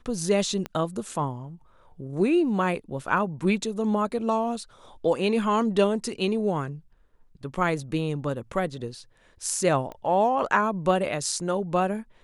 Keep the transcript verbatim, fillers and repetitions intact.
possession of the farm, we might, without breach of the market laws or any harm done to anyone, the price being but a prejudice, sell all our butter as snow butter